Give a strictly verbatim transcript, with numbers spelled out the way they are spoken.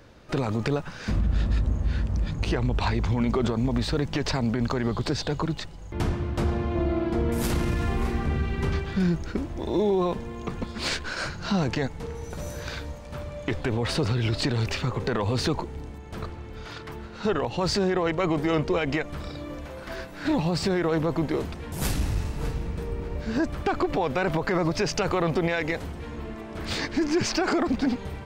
लगुला कि आम भाई भौणी को जन्म विषय किए छानबीन करने को चेष्टा करुच आज्ञा एत वर्ष धरी लुचि रही गोटे रहस्य को रहस्य ही रहा दिंतु आज्ञा रहस्य ही रहा दिंतु ताको पदारे पकेबा चेष्टा करंतुनी आज्ञा चेष्टा करंतुनी।